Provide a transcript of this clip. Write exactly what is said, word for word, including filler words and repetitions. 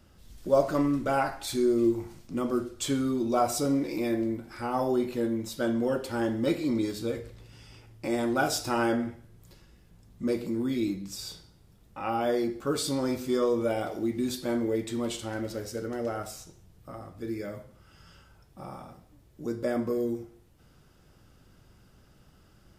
Welcome back to number two lesson in how we can spend more time making music and less time making reeds. I personally feel that we do spend way too much time, as I said in my last uh, video, uh, with bamboo.